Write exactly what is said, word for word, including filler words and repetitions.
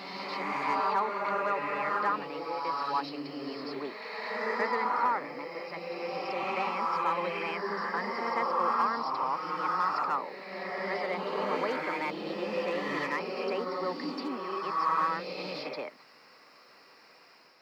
Health and welfare dominate this Washington News Week. President Carter met with Secretary of State Vance following Vance's unsuccessful arms talks in Moscow. The president came away from that meeting saying the United States will continue its arms initiative.